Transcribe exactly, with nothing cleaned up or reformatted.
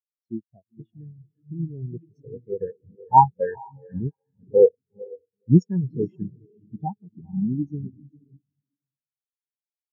to practitioner, continuing facilitator, and author, Nick Cole. In this conversation, we talk about the amazing